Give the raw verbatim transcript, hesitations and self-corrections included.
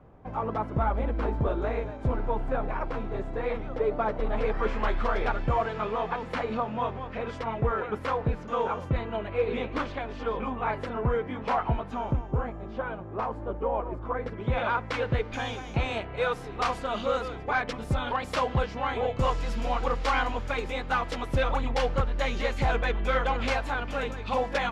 All about surviving any place but land. twenty-four seven, gotta feed that stand. Day by day, now head first you might crash. Got a daughter and I love her, I just hate her mother. Hate a strong word, but so is love. I was standing on the edge, being pushed kinda shove. Blue lights in the rear view, heart on my tongue. Brink in China, lost her daughter, it's crazy, but yeah, I feel they pain. And Elsie lost her husband, why do the sun bring so much rain? Woke up this morning with a frown on my face, then thought to myself, when you woke up today, just had a baby girl, don't have time to play. Whole family